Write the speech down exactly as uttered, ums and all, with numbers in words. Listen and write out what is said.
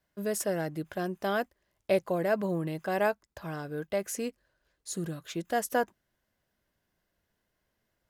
नव्या सरादी प्रांतांत एकोड्या भोंवडेकारांक थळाव्यो टॅक्सी सुरक्षीत आसतात?